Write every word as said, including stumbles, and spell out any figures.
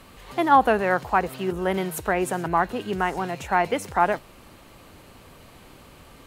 And although there are quite a few linen sprays on the market, you might want to try this product